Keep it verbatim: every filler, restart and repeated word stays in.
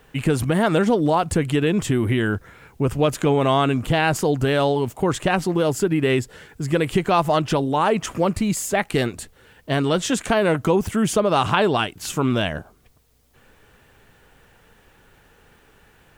because, man, there's a lot to get into here with what's going on in Castledale. Of course, Castledale City Days is going to kick off on July twenty-second, and let's just kind of go through some of the highlights from there.